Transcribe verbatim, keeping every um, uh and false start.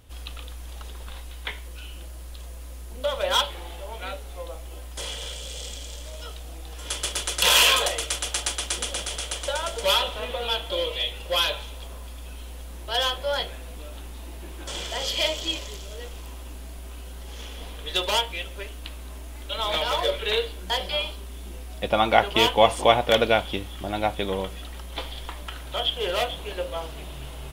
Dov'è? Cazzo, quattro col mattone, quattro. Guarda Antonio, lascia aqui. Me deu barqueiro, foi? Não, não, não, não. Eu preso. Lascia aí. Ele tá na H Q, corre, corre atrás da H Q. Vai na H Q, Golf. Acho que, acho que ele é barqueiro.